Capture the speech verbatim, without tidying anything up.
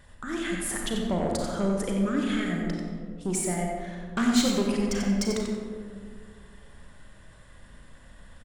"I had such a ball to hold in my hand," he said. "I shall be contented